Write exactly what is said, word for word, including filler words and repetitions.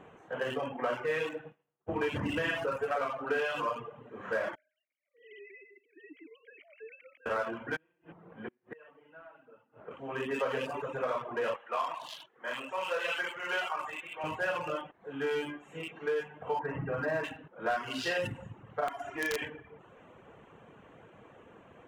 raison pour laquelle, pour les primaires, ça sera la couleur vert. Ça sera le bleu. Le terminal, pour les évaluations, ça sera la couleur blanche. Mais nous sommes allés un peu plus loin en ce qui concerne le cycle professionnel, la richesse, parce que